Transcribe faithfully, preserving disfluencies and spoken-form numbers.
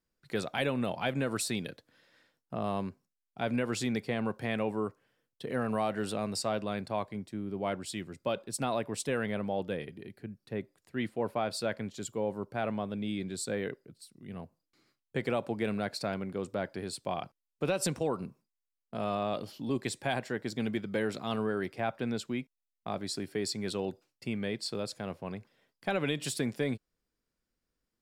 because I don't know. I've never seen it. Um, I've never seen the camera pan over to Aaron Rodgers on the sideline talking to the wide receivers, but it's not like we're staring at him all day. It could take three, four, five seconds, just go over, pat him on the knee and just say, it's, you know, pick it up, we'll get him next time, and goes back to his spot. But that's important. Uh, Lucas Patrick is going to be the Bears' honorary captain this week, obviously facing his old teammates, so that's kind of funny. Kind of an interesting thing.